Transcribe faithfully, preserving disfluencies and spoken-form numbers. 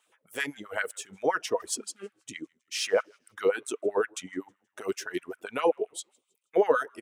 Then you have two more choices. Do you ship goods or do you go trade with the nobles? Or if